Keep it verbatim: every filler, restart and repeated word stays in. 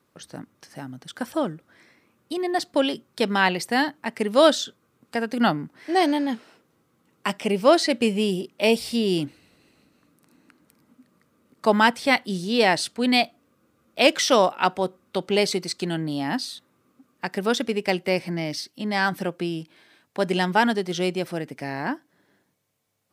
του θεάματος. Καθόλου. Είναι ένας πολύ... Και μάλιστα, ακριβώς, κατά τη γνώμη μου. Ναι, ναι, ναι. Ακριβώς επειδή έχει κομμάτια υγείας που είναι έξω από το πλαίσιο της κοινωνίας, ακριβώς επειδή οι καλλιτέχνες είναι άνθρωποι που αντιλαμβάνονται τη ζωή διαφορετικά,